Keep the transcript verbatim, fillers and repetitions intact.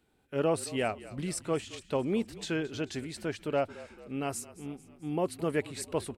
Rosja, bliskość to mit czy rzeczywistość, która nas m- mocno w jakiś sposób